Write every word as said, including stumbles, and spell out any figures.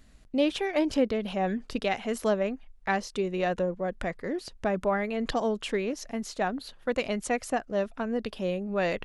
Nature intended him to get his living, as do the other woodpeckers, by boring into old trees and stumps for the insects that live on the decaying wood.